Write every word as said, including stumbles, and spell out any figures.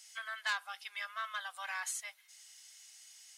Non andava che mia mamma lavorasse.